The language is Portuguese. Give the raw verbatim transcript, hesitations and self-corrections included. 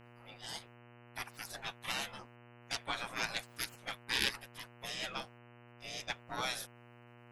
Quero fazer meu treino, depois eu vou ali, faço meu cardio tranquilo e depois